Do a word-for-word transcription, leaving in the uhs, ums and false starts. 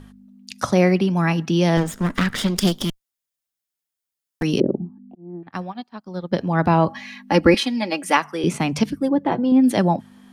clarity, more ideas, more action taking for you. And I want to talk a little bit more about vibration and exactly scientifically what that means. I won't